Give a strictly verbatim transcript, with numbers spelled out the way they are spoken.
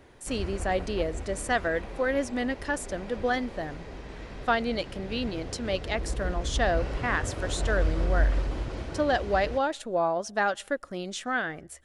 See these ideas dissevered, for it has been accustomed to blend them, finding it convenient to make external show pass for sterling work, to let whitewashed walls vouch for clean shrines,